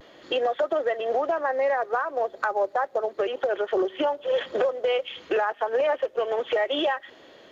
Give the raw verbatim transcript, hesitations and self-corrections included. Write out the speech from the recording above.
Y nosotros de ninguna manera vamos a votar por un proyecto de resolución donde la Asamblea se pronunciaría